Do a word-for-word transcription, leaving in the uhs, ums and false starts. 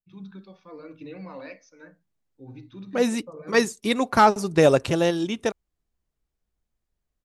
tudo que eu tô falando, que nem uma Alexa, né? Ouvir tudo que eu Mas, tô e- falando. mas e no caso dela, que ela é literalmente